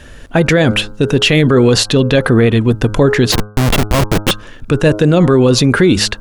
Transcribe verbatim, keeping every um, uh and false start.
I dreamt that the chamber was still decorated with the portraits, but that the number was increased.